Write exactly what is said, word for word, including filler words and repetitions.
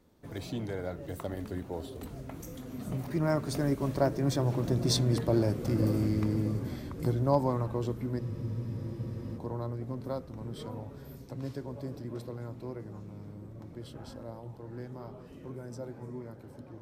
A prescindere dal piazzamento di posto. Qui non è una questione di contratti, noi siamo contentissimi di Spalletti, il rinnovo è una cosa più ancora un anno di contratto, ma noi siamo talmente contenti di questo allenatore che non, non penso che sarà un problema organizzare con lui anche il futuro.